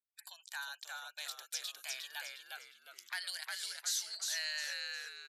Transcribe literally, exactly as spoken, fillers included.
con tanto Roberto Gittella. Allora, allora su eh,